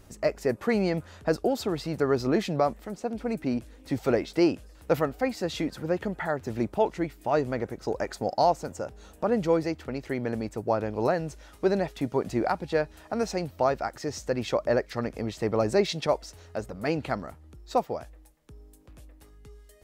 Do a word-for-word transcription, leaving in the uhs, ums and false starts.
This X Z Premium has also received a resolution bump from seven twenty p to Full H D. The front facer shoots with a comparatively paltry five megapixel Exmor R sensor, but enjoys a twenty-three millimeter wide-angle lens with an f two point two aperture and the same five axis steady shot electronic image stabilization chops as the main camera. Software.